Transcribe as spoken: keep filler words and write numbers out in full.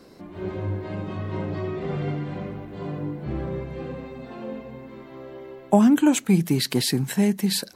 Ο Άγγλος ποιητής και συνθέτης